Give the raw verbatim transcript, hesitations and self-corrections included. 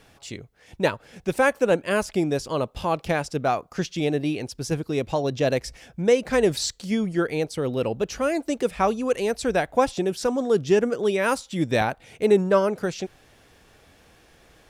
you. Now, the fact that I'm asking this on a podcast about Christianity and specifically apologetics may kind of skew your answer a little, but try and think of how you would answer that question if someone legitimately asked you that in a non-Christian